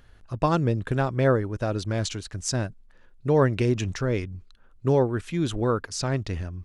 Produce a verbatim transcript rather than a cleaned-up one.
A bondman could not marry without his master's consent, nor engage in trade, nor refuse work assigned to him,